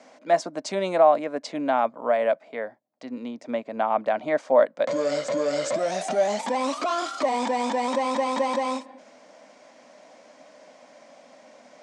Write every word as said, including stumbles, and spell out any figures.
mess with the tuning at all, you have the tune knob right up here. Didn't need to make a knob down here for it, but